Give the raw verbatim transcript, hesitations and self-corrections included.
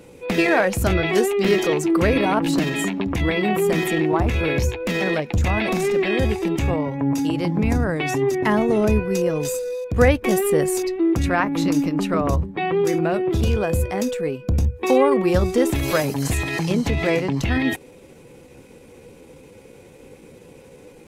Here are some of this vehicle's great options: rain-sensing wipers, electronic stability control, heated mirrors, alloy wheels, brake assist, traction control, remote keyless entry, four-wheel disc brakes, integrated turn